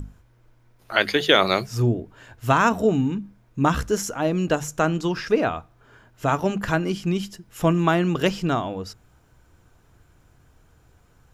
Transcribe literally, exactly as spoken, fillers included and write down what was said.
Eigentlich ja, ne? So, warum macht es einem das dann so schwer? Warum kann ich nicht von meinem Rechner aus?